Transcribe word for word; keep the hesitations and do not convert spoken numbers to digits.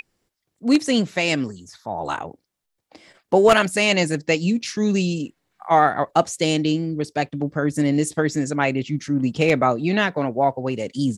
we've seen families fall out. But what I'm saying is if that you truly are an upstanding, respectable person, and this person is somebody that you truly care about, you're not going to walk away that easy.